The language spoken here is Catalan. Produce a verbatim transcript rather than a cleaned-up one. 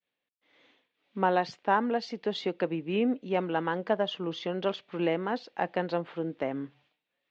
Malestar amb la situació que vivim i amb la manca de solucions als problemes a què ens enfrontem.